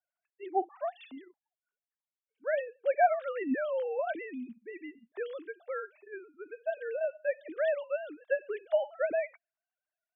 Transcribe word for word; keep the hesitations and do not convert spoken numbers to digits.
They will crush you. Right? Like, I don't really know. I mean, maybe Dylan McClurk is the defender that, that can rattle them. That's like all critics.